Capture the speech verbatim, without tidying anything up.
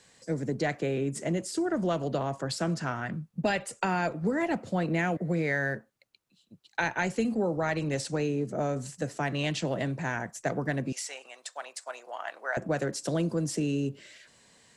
over the decades, and it's sort of leveled off for some time. But uh, we're at a point now where I, I think we're riding this wave of the financial impact that we're going to be seeing in twenty twenty-one, where whether it's delinquency,